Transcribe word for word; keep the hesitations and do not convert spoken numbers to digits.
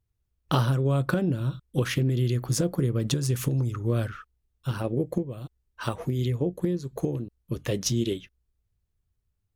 Aha Rwakana oshemereire kuza kureeba Joseph omu irwariro ahabw'okuba hahwireho okwezi kwona otagiireyo.